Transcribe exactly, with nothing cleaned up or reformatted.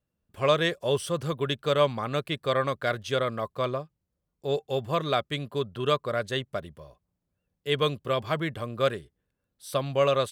ଫଳରେ ଔଷଧଗୁଡ଼ିକର ମାନକୀକରଣ କାର୍ଯ୍ୟର ନକଲ ଓ ଓଭରଲାପିଂକୁ ଦୂର କରାଯାଇପାରିବ, ଏବଂ ପ୍ରଭାବୀ ଢଙ୍ଗରେ ସମ୍ବଳର